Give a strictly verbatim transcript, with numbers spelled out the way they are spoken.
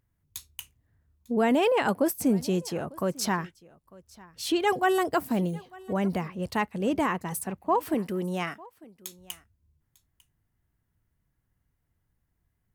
Wane ne Augustin-Jeje Okocha? Shi ɗan ƙwallon ƙafa ne wanda ya taka leda a gasar kofin duniya.